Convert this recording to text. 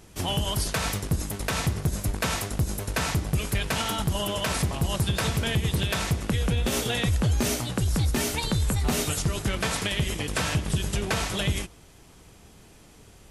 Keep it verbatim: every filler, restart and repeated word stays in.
Horse. Look at my horse. My horse is amazing. Give it a lick. It teaches my raisins. On the stroke of its mane, it turns into a flame.